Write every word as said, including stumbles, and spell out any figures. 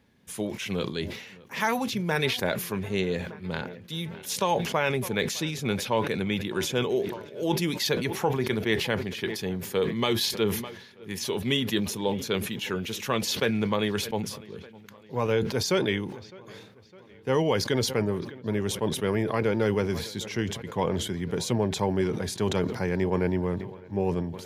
Fortunately. How would you manage that from here, Matt? Do you start planning for next season and target an immediate return, or, or do you accept you're probably going to be a championship team for most of the sort of medium to long-term future and just try and spend the money responsibly? Well, they're, they're certainly... They're always going to spend the money responsibly. I mean, I don't know whether this is true, to be quite honest with you, but someone told me that they still don't pay anyone anywhere more than